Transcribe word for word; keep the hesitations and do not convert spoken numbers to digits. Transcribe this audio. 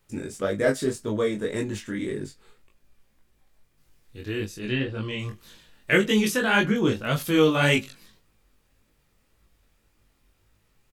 Like, that's just the way the industry is. It is. It is. I mean, everything you said, I agree with. I feel like